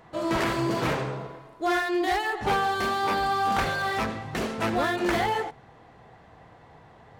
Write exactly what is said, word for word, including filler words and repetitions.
Wonder Boy, Wonder